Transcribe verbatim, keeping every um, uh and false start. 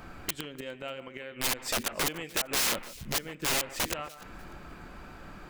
bisogno di andare magari all'università. Ovviamente, allora, ovviamente l'università